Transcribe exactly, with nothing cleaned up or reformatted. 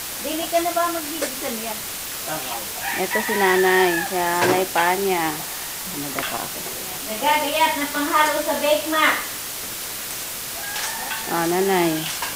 Dili ka na ba magbibisan yan? Ito si nanay. Sa naipa niya. Nadapa ako. Nagagayat na panghalo sa bake mat. Oh, nanay.